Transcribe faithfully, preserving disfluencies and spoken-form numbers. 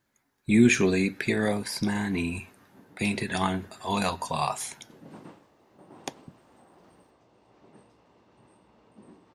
Usually Pirosmani painted on oilcloth.